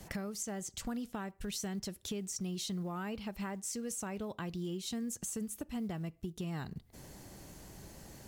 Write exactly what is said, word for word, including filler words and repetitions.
Coe says twenty-five percent of kids nationwide have had suicidal ideations since the pandemic began.